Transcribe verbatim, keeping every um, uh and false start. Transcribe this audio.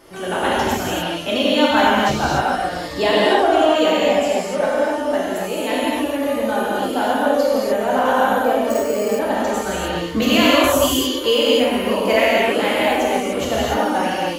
ఇట్లా పనిచేస్తాయి. ఎనీమియా పారామెట్రికా ఎర్ర పొడిలో ఎర్ర ఎక్సెస్ రక్తంలో కలిపిస్తే యాంటీఇన్ఫ్లమేటరీ గుణాలు ఈ కాలంలో వచ్చే కొన్ని రకాల ఆరోగ్యాలకు వ్యతిరేకంగా పనిచేస్తాయి. మిరియాలో సి, ఏ విటమిన్, కెరాటిన్, యాంటీ ఆక్సిడెంట్ పుష్కలంగా ఉంటాయి.